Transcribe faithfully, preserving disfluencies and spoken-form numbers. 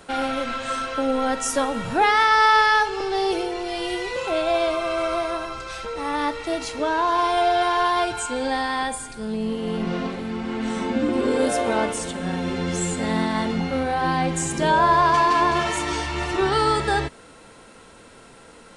What so proudly we hailed at the twilight's last gleam, whose broad stripes and bright stars